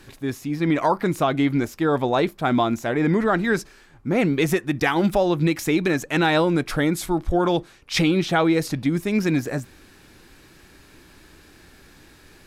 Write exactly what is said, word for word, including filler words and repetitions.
this season. I mean, Arkansas gave him the scare of a lifetime on Saturday. The mood around here is, man, is it the downfall of Nick Saban? Has N I L and the transfer portal changed how he has to do things? And is, has